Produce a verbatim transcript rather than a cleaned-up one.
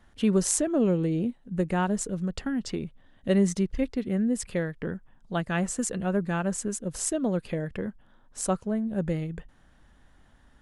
She was similarly the goddess of maternity, and is depicted in this character, like Isis and other goddesses of similar character, suckling a babe.